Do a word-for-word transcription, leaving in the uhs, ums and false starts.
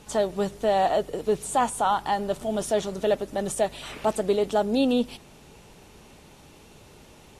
So with, uh, with SASSA and the former Social Development Minister, Batabile Dlamini.